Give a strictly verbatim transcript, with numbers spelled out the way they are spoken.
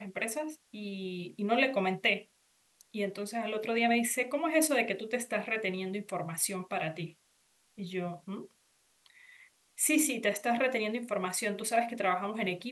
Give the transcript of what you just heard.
empresas y, y no le comenté. Y entonces al otro día me dice, ¿cómo es eso de que tú te estás reteniendo información para ti? Y yo, ¿Mm? Sí, sí, te estás reteniendo información. Tú sabes que trabajamos en equipo